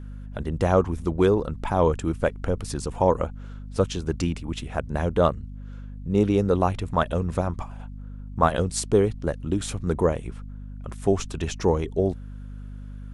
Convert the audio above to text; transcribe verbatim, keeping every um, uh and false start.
and endowed with the will and power to effect purposes of horror, such as the deed which he had now done, nearly in the light of my own vampire, my own spirit let loose from the grave, and forced to destroy all